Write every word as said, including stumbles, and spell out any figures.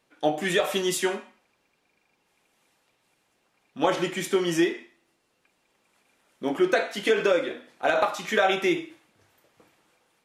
en plusieurs finitions. Moi, je l'ai customisé. Donc le Tactical Dog a la particularité